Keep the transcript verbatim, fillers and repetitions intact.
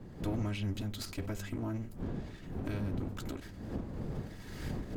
Donc moi j'aime bien tout ce qui est patrimoine. Euh, donc, donc